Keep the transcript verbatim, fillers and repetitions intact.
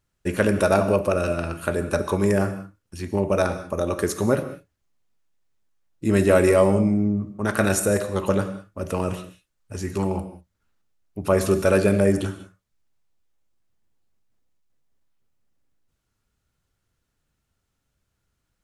de calentar agua, para calentar comida, así como para, para lo que es comer. Y me llevaría un- una canasta de Coca-Cola para tomar, así como, como para disfrutar allá en la isla.